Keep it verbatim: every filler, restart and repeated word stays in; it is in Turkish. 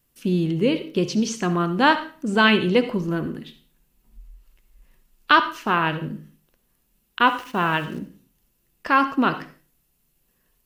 fiildir. Geçmiş zamanda sein ile kullanılır. Abfahren, abfahren, kalkmak.